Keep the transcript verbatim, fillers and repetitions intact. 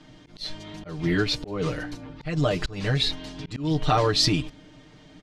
a rear spoiler, headlight cleaners, dual power seat,